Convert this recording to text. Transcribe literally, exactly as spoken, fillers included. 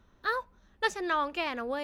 อ้าวแล้วฉันน้องแกนะเว้ย